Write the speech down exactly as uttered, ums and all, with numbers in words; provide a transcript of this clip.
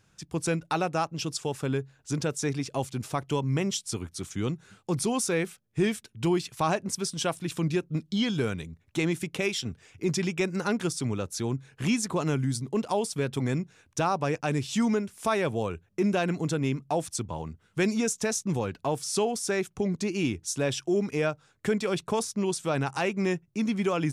siebzig Prozent aller Datenschutzvorfälle sind tatsächlich auf den Faktor Mensch zurückzuführen. Und SoSafe hilft durch verhaltenswissenschaftlich fundierten E-Learning, Gamification, intelligenten Angriffssimulationen, Risikoanalysen und Auswertungen dabei eine Human Firewall in deinem Unternehmen aufzubauen. Wenn ihr es testen wollt, auf sosafe punkt de slash omr könnt ihr euch kostenlos für eine eigene individualisierte